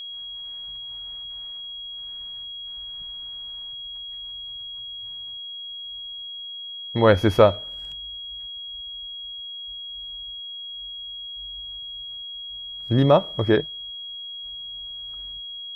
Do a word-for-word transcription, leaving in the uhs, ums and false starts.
Ouais, c'est ça. Lima? Ok.